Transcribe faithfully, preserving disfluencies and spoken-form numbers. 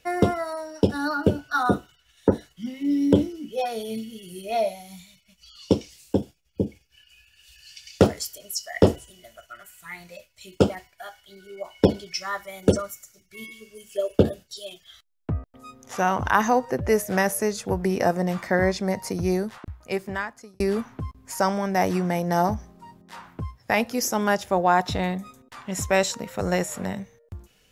Uh, uh, uh. Mm, yeah, yeah. First things first, you're never gonna find it. Pick back up and you walk in the drive and don't stop the beat. Here we go again. So I hope that this message will be of an encouragement to you. If not to you, someone that you may know. Thank you so much for watching, especially for listening.